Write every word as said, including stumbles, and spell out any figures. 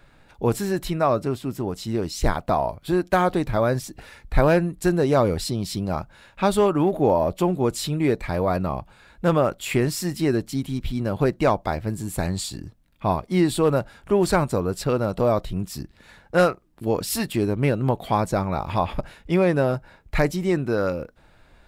我这次听到这个数字，我其实有吓到，就是大家对台湾是台湾真的要有信心啊。他说，如果中国侵略台湾哦，那么全世界的 G D P 呢会掉百分之三十。好，意思说呢，路上走的车呢都要停止。那我是觉得没有那么夸张啦，哈，因为呢，台积电的